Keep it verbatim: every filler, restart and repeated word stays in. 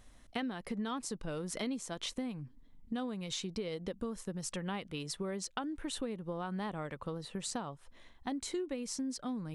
Emma could not suppose any such thing, knowing as she did that both the Mister Knightleys were as unpersuadable on that article as herself, and two basins only